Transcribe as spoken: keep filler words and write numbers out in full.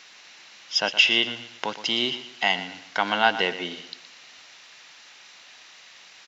Sachin, Potti and Kamaladevi.